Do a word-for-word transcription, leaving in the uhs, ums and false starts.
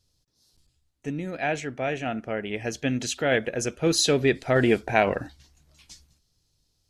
The new Azerbaijan Party has been described as a post-Soviet party of power.